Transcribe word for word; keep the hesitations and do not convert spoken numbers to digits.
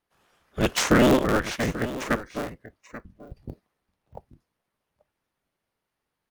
A trill or a shaken triplet.